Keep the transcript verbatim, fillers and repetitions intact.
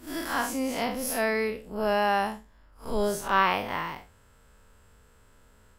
episode were caused by that.